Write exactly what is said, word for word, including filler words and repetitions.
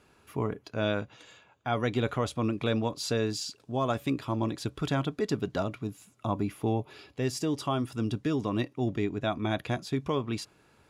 for it. Uh, our regular correspondent Glenn Watts says, while I think Harmonix have put out a bit of a dud with R B four, there's still time for them to build on it, albeit without Mad Catz, who probably